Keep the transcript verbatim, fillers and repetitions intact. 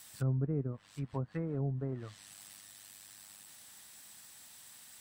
sombrero y posee un velo.